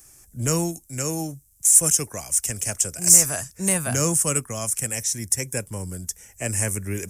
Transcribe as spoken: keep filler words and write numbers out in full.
No, no photograph can capture that. Never, never. No photograph can actually take that moment and have it re-